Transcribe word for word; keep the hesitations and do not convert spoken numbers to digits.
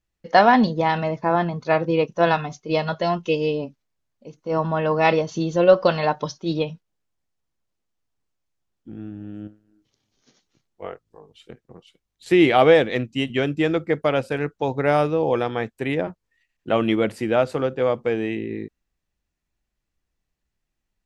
aceptaban y ya me dejaban entrar directo a la maestría. No tengo que este homologar y así, solo con el apostille. Mm, bueno, no sé, no sé. Sí, a ver, enti- yo entiendo que para hacer el posgrado o la maestría, la universidad solo te va a pedir